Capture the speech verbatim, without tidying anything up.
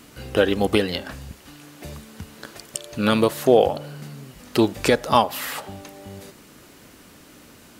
dari mobilnya. Number four, to get off.